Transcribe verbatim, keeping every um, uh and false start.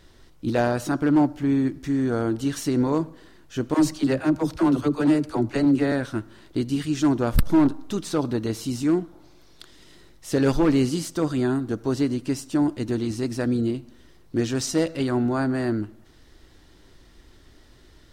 Il a simplement pu, pu euh, dire ces mots. Je pense qu'il est important de reconnaître qu'en pleine guerre, les dirigeants doivent prendre toutes sortes de décisions. C'est le rôle des historiens de poser des questions et de les examiner, mais je sais, ayant moi-même